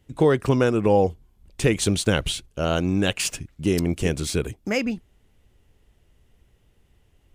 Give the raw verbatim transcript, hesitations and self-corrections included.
Corey Clement at all take some snaps uh, next game in Kansas City? Maybe.